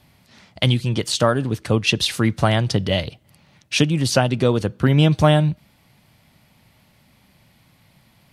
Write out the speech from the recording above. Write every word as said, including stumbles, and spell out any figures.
And you can get started with CodeShip's free plan today. Should you decide to go with a premium plan,